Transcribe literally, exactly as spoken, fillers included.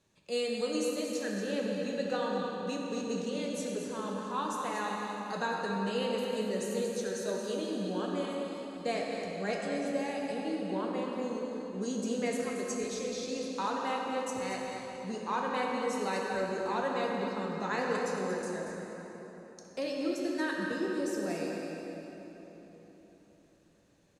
And when these things turned in, we began, we, we began to become hostile about the man that's in the center. So any woman that threatens that, any woman who we deem as competition, she's automatically attacked. We automatically dislike her. We automatically become violent towards her. And it used to not be this way.